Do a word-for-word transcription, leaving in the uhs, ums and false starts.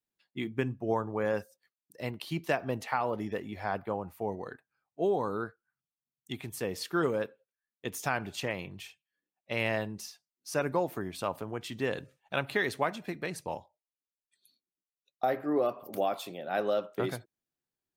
you've been born with, and keep that mentality that you had going forward. Or you can say, screw it, it's time to change, and set a goal for yourself, and which you did. And I'm curious, why'd you pick baseball? I grew up watching it. I loved baseball. Okay.